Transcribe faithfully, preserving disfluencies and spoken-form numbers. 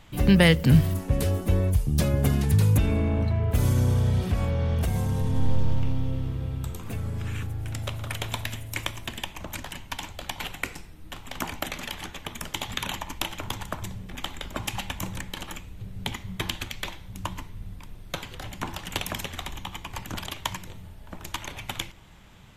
Welten.